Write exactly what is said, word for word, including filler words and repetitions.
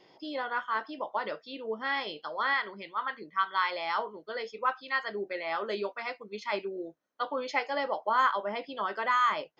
พี่แล้วนะคะพี่บอกว่าเดี๋ยวพี่ดูให้แต่ว่าหนูเห็นว่ามันถึงไทม์ไลน์แล้วหนูก็เลยคิดว่าพี่น่าจะดูไปแล้วเลยยกไปให้คุณวิชัยดูแล้วคุณวิชัยก็เลยบอกว่าเอาไปให้พี่น้อยก็ได้